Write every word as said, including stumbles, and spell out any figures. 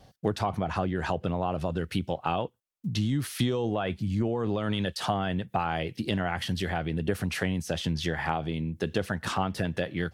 we're talking about how you're helping a lot of other people out. Do you feel like you're learning a ton by the interactions you're having, the different training sessions you're having, the different content that you're